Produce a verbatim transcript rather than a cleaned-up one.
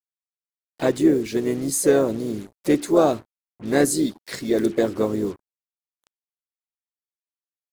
Adieu, je n'ai ni sœur, ni... Tais-toi, nazi, cria le père Goriot.